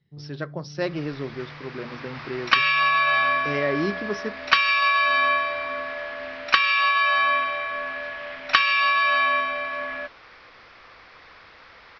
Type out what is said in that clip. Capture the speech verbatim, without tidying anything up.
Você já consegue resolver os problemas da empresa. É aí que você...